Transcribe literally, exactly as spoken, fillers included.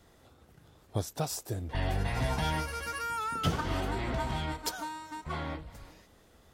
Was ist das denn?